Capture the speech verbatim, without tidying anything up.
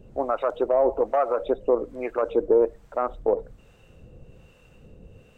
spun așa ceva, autobază acestor mijloace de transport.